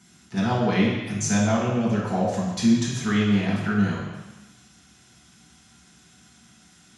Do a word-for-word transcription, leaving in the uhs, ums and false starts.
Then I'll wait and send out another call from two to three in the afternoon.